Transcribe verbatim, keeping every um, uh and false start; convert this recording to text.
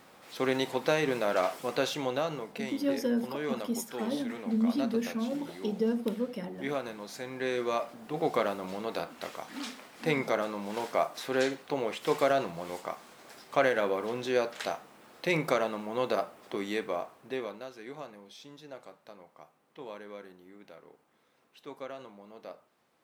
それに答えるなら、私も何の権威でこのようなことをするのか、あなたたちに言おう。ヨハネの洗礼はどこからのものだったか、天からのものか、それとも人からのものか。彼らは論じ合った。天からのものだと言えば、ではなぜヨハネを信じなかったのかと我々に言うだろう。人からのものだ